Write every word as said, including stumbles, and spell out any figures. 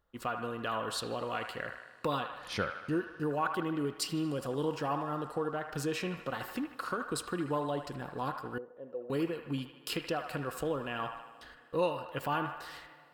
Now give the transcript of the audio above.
five million dollars, so what do I care? But sure. you're you're walking into a team with a little drama around the quarterback position, but I think Kirk was pretty well liked in that locker room. And the way that we kicked out Kendra Fuller now, oh, if I'm